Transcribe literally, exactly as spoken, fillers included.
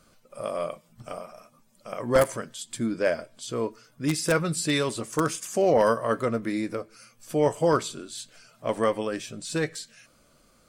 uh, uh, uh, reference to that. So these seven seals, the first four are going to be the four horses of Revelation six.